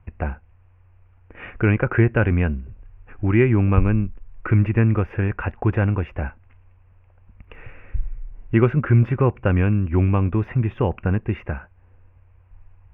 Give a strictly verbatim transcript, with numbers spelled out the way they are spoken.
했다. 그러니까 그에 따르면 우리의 욕망은 금지된 것을 갖고자 하는 것이다. 이것은 금지가 없다면 욕망도 생길 수 없다는 뜻이다.